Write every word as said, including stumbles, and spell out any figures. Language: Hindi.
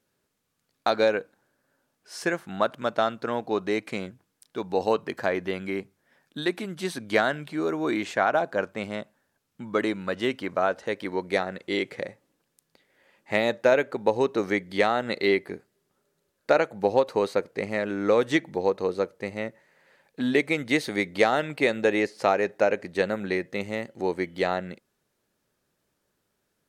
अगर सिर्फ मत मतांतरों को देखें तो बहुत दिखाई देंगे, लेकिन जिस ज्ञान की ओर वो इशारा करते हैं, बड़े मजे की बात है कि वो ज्ञान एक है। हैं तर्क बहुत, विज्ञान एक। तर्क बहुत हो सकते हैं, लॉजिक बहुत हो सकते हैं, लेकिन जिस विज्ञान के अंदर ये सारे तर्क जन्म लेते हैं वो विज्ञान